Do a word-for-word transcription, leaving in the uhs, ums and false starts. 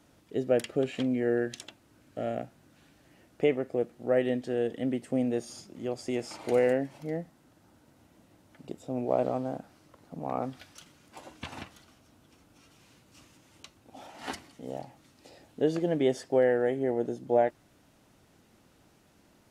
is by pushing your uh, paper clip right into in between this. You'll see a square here. Get some light on that. Come on. Yeah. There's going to be a square right here with this black